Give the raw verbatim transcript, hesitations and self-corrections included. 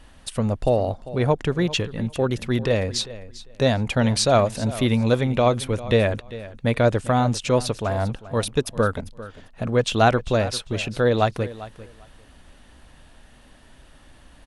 from the pole. We hope to reach it in forty-three days. Then, turning south and feeding living dogs with dead, make either Franz Josef Land or Spitzbergen, at which latter place we should very likely